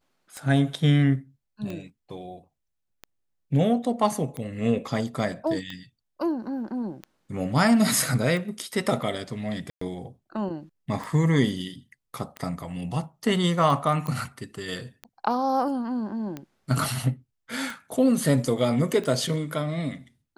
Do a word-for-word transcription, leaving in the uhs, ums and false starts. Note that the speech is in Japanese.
最近、えうん。っと、ノートパソコンを買い替えお、て、うんうんうん。もう前のやつがだいぶ来てたからやと思うんやけど、うん。まあ古い買ったんか、もうバッテリーがあかんくなってて、ああ、うんうんうん。なんかもうコンセントが抜けた瞬間、